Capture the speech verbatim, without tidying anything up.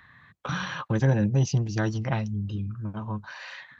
我这个人内心比较阴暗一点，然后